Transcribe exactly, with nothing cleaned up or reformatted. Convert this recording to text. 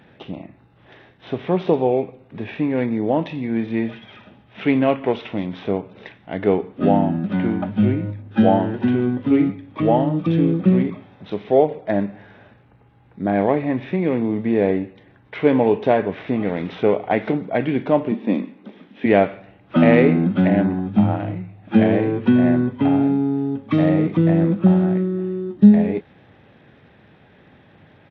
skin. So first of all, the fingering you want to use is three note per string. So I go one, two, three, one, two, three, one, two, three, and so forth. And my right hand fingering will be a tremolo type of fingering. So I com I do the complete thing. So you have A, M, I, A, M, I, A, M, I, A.